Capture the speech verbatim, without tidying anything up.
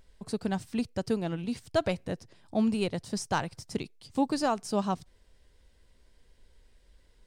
också kunna flytta tungan och lyfta bettet om det är ett för starkt tryck. Fokus har alltså haft